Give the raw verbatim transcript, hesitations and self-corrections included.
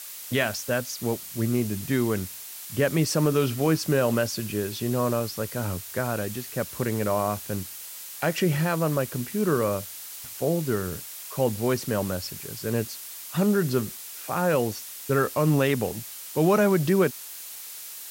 Yes, that's what we need to do, and get me some of those voicemail messages, you know, and I was like, "Oh god," I just kept putting it off, and I actually have on my computer a folder called voicemail messages, and it's hundreds of files that are unlabeled. But what I would do it